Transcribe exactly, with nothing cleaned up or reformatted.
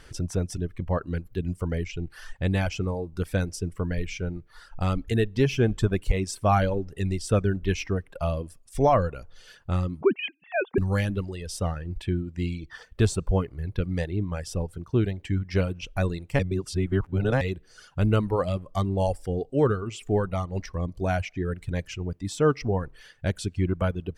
and sensitive compartmented information and national defense information, um, in addition to the case filed in the Southern District of Florida, um, which been randomly assigned to the disappointment of many, myself including, to Judge Eileen Canby, who made a number of unlawful orders for Donald Trump last year in connection with the search warrant executed by the